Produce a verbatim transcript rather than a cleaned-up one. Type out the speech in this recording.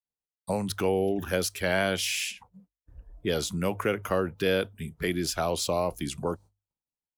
owns gold, has cash. He has no credit card debt. He paid his house off. He's worked